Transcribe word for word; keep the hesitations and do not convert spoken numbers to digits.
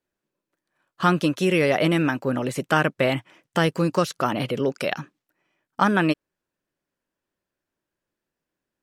Hankin kirjoja enemmän kuin olisi tarpeen tai kuin koskaan ehdin lukea. Annani